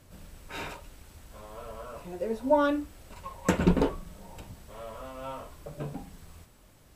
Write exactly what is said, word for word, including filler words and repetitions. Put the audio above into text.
Okay, there's one.